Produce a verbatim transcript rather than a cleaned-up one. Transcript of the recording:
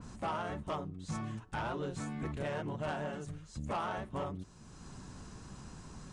five humps. Alice the camel has five humps.